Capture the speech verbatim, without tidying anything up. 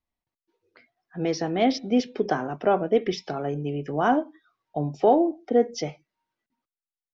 A més a més disputà la prova de pistola individual on fou tretzè.